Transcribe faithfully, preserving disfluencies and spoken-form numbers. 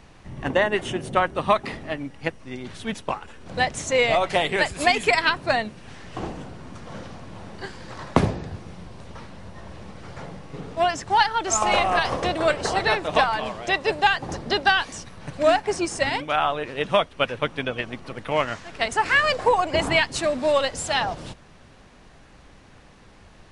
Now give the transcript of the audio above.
And then it should start the hook and hit the sweet spot. Let's see it. Okay, here's Let's make it happen. Well, it's quite hard to see oh. if that did what it should have done. Right. Did, did that did that work as you said? Well, it, it hooked, but it hooked into the, into the corner. Okay, so how important is the actual ball itself?